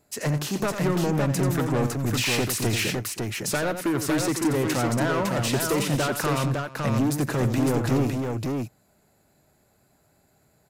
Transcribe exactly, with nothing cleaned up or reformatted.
And keep up your momentum for growth with ShipStation. Sign up for your free sixty-day trial now at ShipStation dot com and use the code B O D.